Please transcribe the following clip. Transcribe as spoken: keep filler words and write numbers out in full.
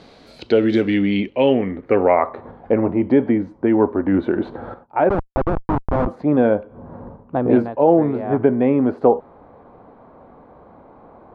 W W E owned The Rock, and when he did these, they were producers. I don't know if John Cena I mean, is owned, true, yeah. the name is still